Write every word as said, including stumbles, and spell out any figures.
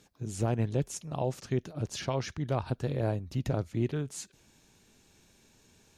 Seinen letzten Auftritt als Schauspieler hatte er in Dieter Wedels